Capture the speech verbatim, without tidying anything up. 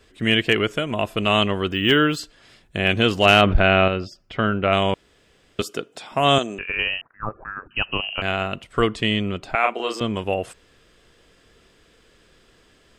communicate with him off and on over the years, and his lab has turned out just a ton at protein metabolism of all